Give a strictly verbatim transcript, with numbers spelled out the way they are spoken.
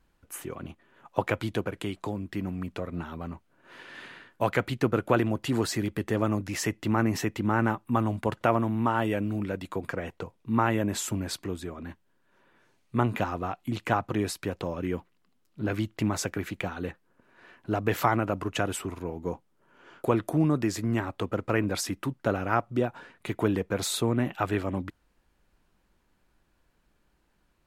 Ho capito perché i conti non mi tornavano. Ho capito per quale motivo si ripetevano di settimana in settimana, ma non portavano mai a nulla di concreto, mai a nessuna esplosione. Mancava il capro espiatorio, la vittima sacrificale, la befana da bruciare sul rogo, qualcuno designato per prendersi tutta la rabbia che quelle persone avevano bisogno.